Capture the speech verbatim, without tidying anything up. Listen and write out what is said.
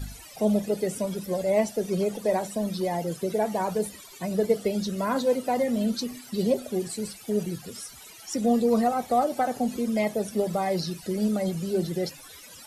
como proteção de florestas e recuperação de áreas degradadas, ainda depende majoritariamente de recursos públicos. Segundo o relatório, para cumprir metas globais de clima e biodiversidade,